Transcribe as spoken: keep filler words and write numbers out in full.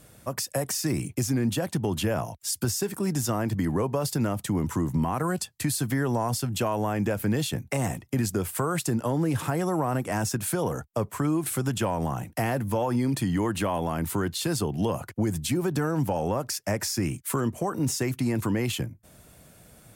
Lux X C is an injectable gel specifically designed to be robust enough to improve moderate to severe loss of jawline definition, and it is the first and only hyaluronic acid filler approved for the jawline. Add volume to your jawline for a chiseled look with Juvederm Volux X C. For important safety information,